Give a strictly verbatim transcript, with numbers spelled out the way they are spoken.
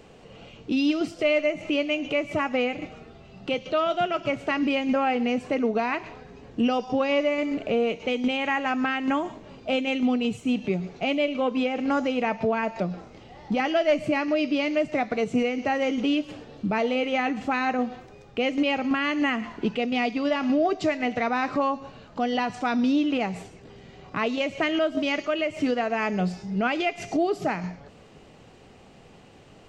Y ustedes tienen que saber que todo lo que están viendo en este lugar lo pueden eh, tener a la mano en el municipio, en el gobierno de Irapuato. Ya lo decía muy bien nuestra presidenta del D I F, Valeria Alfaro, que es mi hermana y que me ayuda mucho en el trabajo con las familias. Ahí están los miércoles ciudadanos, no hay excusa.